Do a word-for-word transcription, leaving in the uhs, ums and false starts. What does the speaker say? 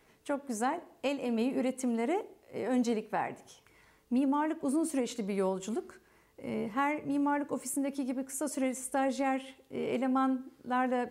Çok güzel el emeği üretimlere öncelik verdik. Mimarlık uzun süreçli bir yolculuk. Her mimarlık ofisindeki gibi kısa süreli stajyer elemanlarla